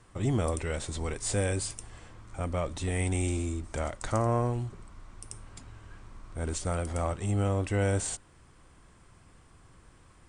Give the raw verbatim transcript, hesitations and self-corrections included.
Our email address is what it says. How about Janie dot com? That is not a valid email address.